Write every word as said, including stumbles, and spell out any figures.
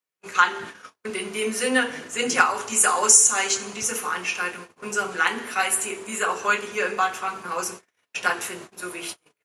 kann. Und in dem Sinne sind ja auch diese Auszeichnungen, diese Veranstaltungen in unserem Landkreis, die diese auch heute hier in Bad Frankenhausen stattfinden, so wichtig.